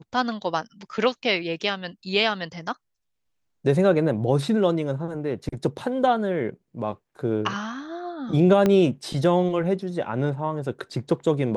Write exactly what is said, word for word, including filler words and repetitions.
못하는 거만, 뭐 그렇게 얘기하면, 이해하면 되나? 내 생각에는 머신러닝은 하는데 직접 판단을 막 그 아, 인간이 지정을 해주지 않은 상황에서 그 직접적인